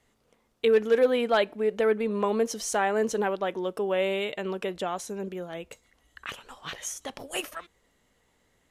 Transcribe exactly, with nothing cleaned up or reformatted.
it would literally, like, we, there would be moments of silence, and I would, like, look away and look at Jocelyn and be like, I don't know how to step away from